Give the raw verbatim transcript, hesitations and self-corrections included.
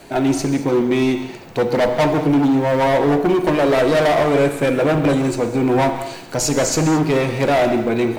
Ani siliko me totra panko kunini wawa o kumi kola la yala awere fe la bambla yin sa duno wa kasika selin ke hera ani badin